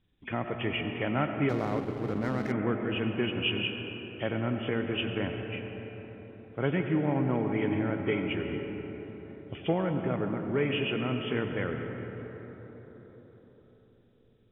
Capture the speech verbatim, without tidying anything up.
Competition cannot be allowed to put American workers and businesses at an unfair disadvantage. But I think you all know the inherent danger here. A foreign government raises an unfair barrier.